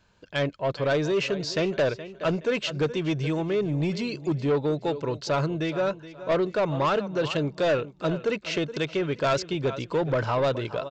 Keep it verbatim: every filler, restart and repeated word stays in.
And authorisation centre अंतरिक्ष गतिविधियों में निजी उद्योगों को प्रोत्साहन देगा और उनका मार्गदर्शन कर अंतरिक्ष क्षेत्र के विकास की गति को बढ़ावा देगा।